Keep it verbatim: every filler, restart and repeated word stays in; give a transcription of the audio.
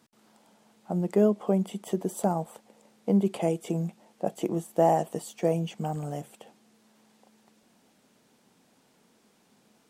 And the girl pointed to the south, indicating that it was there the strange man lived.